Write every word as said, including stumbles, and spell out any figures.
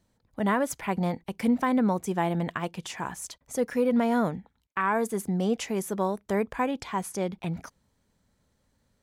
When I was pregnant, I couldn't find a multivitamin I could trust, so I created my own. Ours is made traceable, third-party tested, and